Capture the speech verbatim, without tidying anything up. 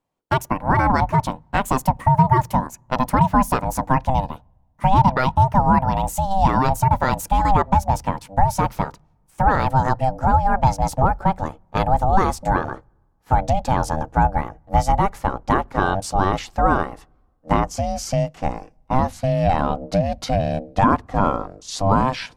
Expert one-on-one coaching, access to proven growth tools, and a twenty-four seven support community. Created by Inc award-winning C E O and certified scaling your business coach, Bruce Eckfeldt, Thrive will help you grow your business more quickly and with less drama. For details on the program, visit eckfeldt.com slash thrive. That's E-C-K-F-E-L-D-T dot com slash